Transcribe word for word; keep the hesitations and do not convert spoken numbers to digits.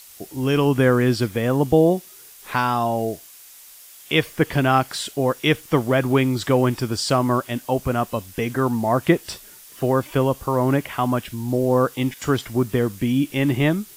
little there is available, how if the Canucks or if the Red Wings go into the summer and open up a bigger market for Filip Hronek, how much more interest would there be in him?